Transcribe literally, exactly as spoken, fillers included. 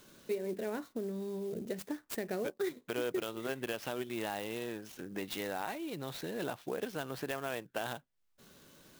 Fui a mi trabajo, no, ya está, se acabó. Pero de pronto tendrías habilidades de Jedi, no sé, de la fuerza, no sería una ventaja.